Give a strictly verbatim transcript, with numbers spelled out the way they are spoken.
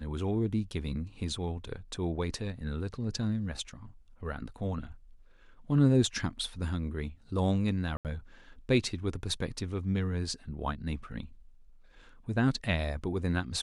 and was already giving his order to a waiter in a little Italian restaurant around the corner. One of those traps for the hungry, long and narrow, baited with a perspective of mirrors and white napery. Without air, but with an atmosphere